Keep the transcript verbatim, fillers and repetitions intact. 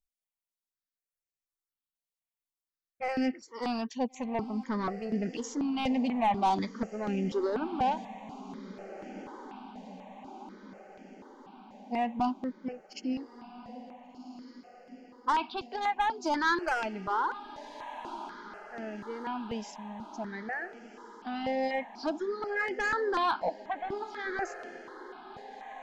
Evet, evet hatırladım, tamam bildim. İsimlerini bilmiyorum ben de kadın oyuncuların da. Evet, bahsettiğim kişi. Erkeklerden Cenan galiba. Evet, Cenan da ismi muhtemelen. Ee, kadınlardan da o kadınlar arasında